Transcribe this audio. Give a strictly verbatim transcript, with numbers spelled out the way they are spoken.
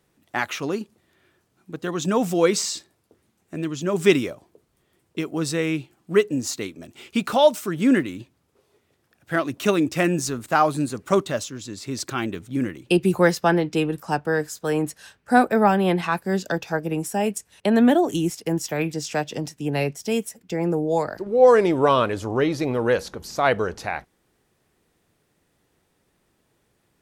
actually, but there was no voice and there was no video. It was a written statement. He called for unity. Apparently killing tens of thousands of protesters is his kind of unity. A P correspondent David Klepper explains pro-Iranian hackers are targeting sites in the Middle East and starting to stretch into the United States during the war. The war in Iran is raising the risk of cyber attack.